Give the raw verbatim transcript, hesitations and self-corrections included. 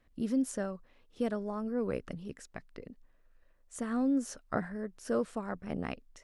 Even so, he had a longer wait than he expected. Sounds are heard so far by night,